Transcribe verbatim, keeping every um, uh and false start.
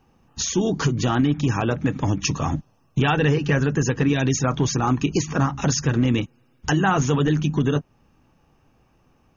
सूख जाने की हालत में पहुंच चुका हूं। याद रहे कि हजरत ज़करिया अलैहिस्सलातु वस्सलाम के इस तरह अर्ज करने में अल्लाह अज़्ज़ा वजल की कुदरत